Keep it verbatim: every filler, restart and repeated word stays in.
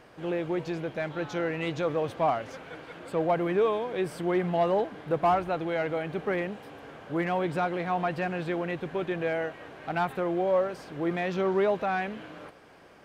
which is the temperature in each of those parts. So what we do is we model the parts that we are going to print. We know exactly how much energy we need to put in there, and afterwards we measure real time